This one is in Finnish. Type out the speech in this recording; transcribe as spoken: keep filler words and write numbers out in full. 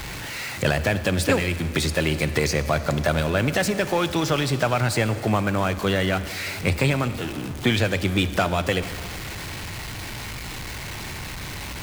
Ja lähdetään nyt tämmöistä nelikymppisistä liikenteeseen vaikka mitä me ollaan. Mitä siitä koituu, se oli sitä varhaisia nukkumaanmenoaikoja ja ehkä hieman tylsältäkin viittaavaa tele...